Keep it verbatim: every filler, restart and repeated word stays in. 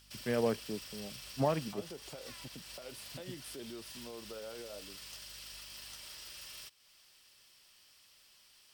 gitmeye başlıyorsun ya. Kumar gibi. Kanka ter tersten yükseliyorsun orada ya galiba.